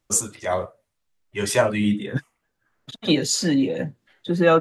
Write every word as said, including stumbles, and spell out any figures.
是比较有效率一点。也是耶，就是要